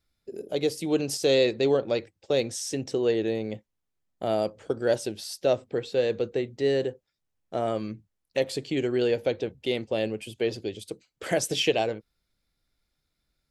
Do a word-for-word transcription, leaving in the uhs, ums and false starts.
I guess you wouldn't say they weren't like playing scintillating uh, progressive stuff per se, but they did um, execute a really effective game plan, which was basically just to press the shit out of